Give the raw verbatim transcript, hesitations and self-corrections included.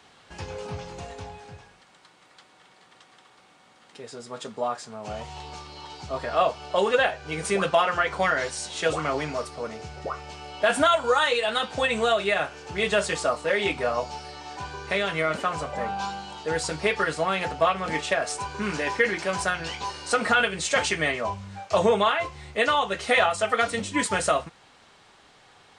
Okay, so there's a bunch of blocks in my way. Okay, oh. Oh, look at that. You can see in the bottom right corner, it shows where my Wiimote's pointing. That's not right! I'm not pointing low. Yeah, readjust yourself. There you go. Hang on here, I found something. There are some papers lying at the bottom of your chest. Hmm, they appear to become some, some kind of instruction manual. Oh, who am I? In all the chaos, I forgot to introduce myself.